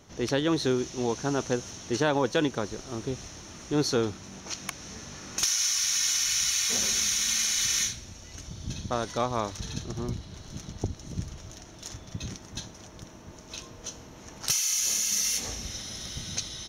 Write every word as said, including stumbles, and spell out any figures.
等一下用手，我看他拍。等一下我叫你搞就 OK， 用手把它搞好，嗯哼。